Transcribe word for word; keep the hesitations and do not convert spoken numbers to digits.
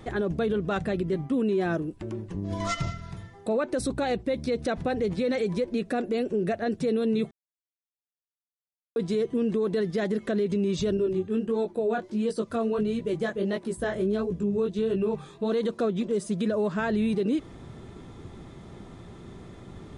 ano baydol bakaji der duniyaru ko watta suka e pecce capanɗe jeena e jeɗɗi kamɓe gaɗante non ni je ɗum do der jajirka leydi Niger noni ɗum do ko watti yeso kan woni ɓe jaɓe nakisa e nyawdu woje no horejo kawjiɗo e sigila o haali wiide ni